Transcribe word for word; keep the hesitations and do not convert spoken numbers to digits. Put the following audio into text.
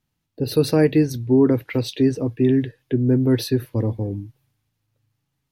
The Society's Board of Trustees appealed to membership for a home.